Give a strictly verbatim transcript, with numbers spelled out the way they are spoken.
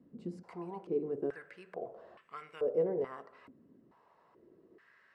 just communicating with other people on the internet.